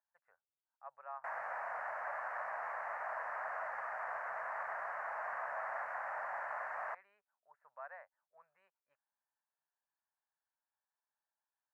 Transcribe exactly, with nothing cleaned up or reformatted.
Abraham. जेह्ड़ी उस बारै उंदी